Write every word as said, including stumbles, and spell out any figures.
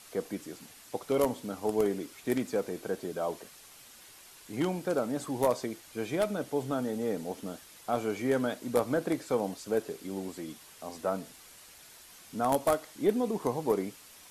skepticizmu, o ktorom sme hovorili v štyridsiatej tretej dávke. Hume teda nesúhlasí, že žiadne poznanie nie je možné a že žijeme iba v Matrixovom svete ilúzií a zdaní. Naopak, jednoducho hovorí,